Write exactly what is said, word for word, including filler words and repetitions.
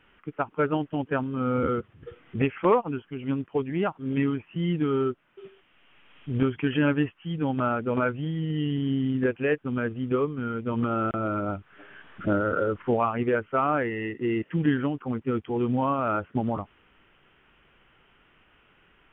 ce que ça représente en termes euh, d'efforts, de ce que je viens de produire, mais aussi de, de ce que j'ai investi dans ma, dans ma vie d'athlète, dans ma vie d'homme, dans ma, euh, pour arriver à ça, et, et tous les gens qui ont été autour de moi à ce moment-là.